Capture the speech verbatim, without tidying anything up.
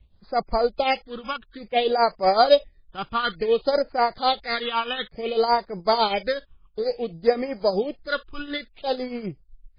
सफलता पूर्वक चुकैला पर तथा दोसर शाखा कार्यालय खोललाक बाद ओ उद्यमी बहुत प्रफुल्लित छलीह।